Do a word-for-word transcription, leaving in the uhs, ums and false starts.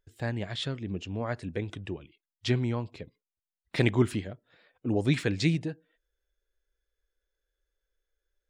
الثاني عشر لمجموعة البنك الدولي جيم يونغ كيم، كان يقول فيها الوظيفة الجيدة